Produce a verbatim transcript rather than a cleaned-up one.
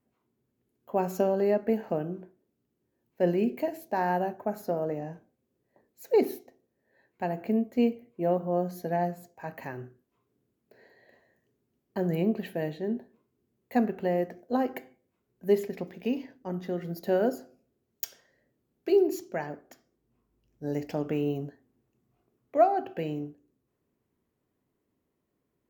Quassolia Behun, Velika Stara Quassolia, Swist, Parakinti Johos Raz Pakan. And the English version can be played like This Little Piggy on children's toes. Bean sprout, little bean, broad bean.